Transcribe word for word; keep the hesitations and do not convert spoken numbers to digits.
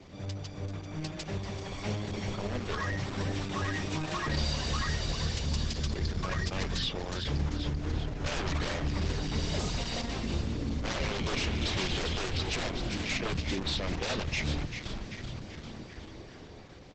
Some damage.